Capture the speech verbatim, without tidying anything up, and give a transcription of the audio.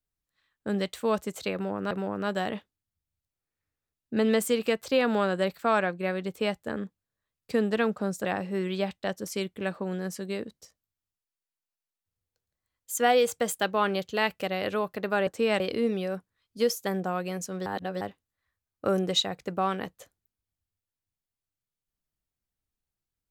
under två till tre månader. Men med cirka tre månader kvar av graviditeten kunde de konstatera hur hjärtat och cirkulationen såg ut. Sveriges bästa barnhjärtläkare råkade vara i Umeå just den dagen som vi är där och undersökte barnet.